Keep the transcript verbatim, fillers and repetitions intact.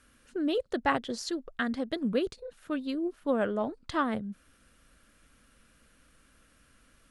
I've made the badger soup and have been waiting for you for a long time.